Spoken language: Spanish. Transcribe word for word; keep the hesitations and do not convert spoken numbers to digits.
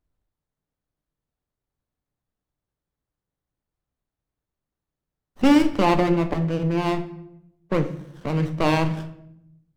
Sí, claro, en la pandemia, pues al estar